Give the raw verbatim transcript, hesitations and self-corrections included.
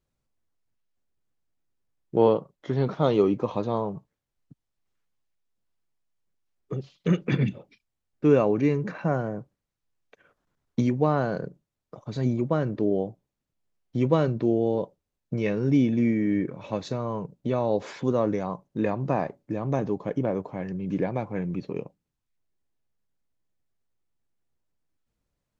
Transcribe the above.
我之前看有一个好像，对啊，我之前看一万，好像一万多，一万多年利率好像要付到两两百两百多块，一百多块人民币，两百块人民币左右。